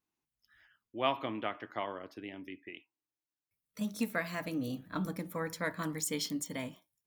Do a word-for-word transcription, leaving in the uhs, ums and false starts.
Welcome, Doctor Kaura, to the M V P. Thank you for having me. I'm looking forward to our conversation today.